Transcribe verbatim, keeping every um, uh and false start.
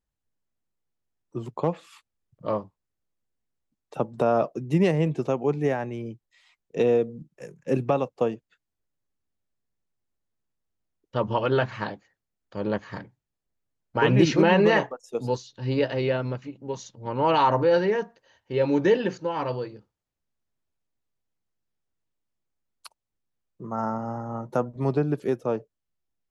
ذو قاف. اه. طب ده اديني هنت، طيب قول لي يعني. آه، البلد طيب. طب هقول لك حاجة هقول لك حاجة ما قول لي عنديش قول لي البلد مانع. بس يا اسطى. بص، هي هي ما في بص هو نوع العربية ديت، هي موديل في نوع عربية. ما طب موديل في ايه طيب؟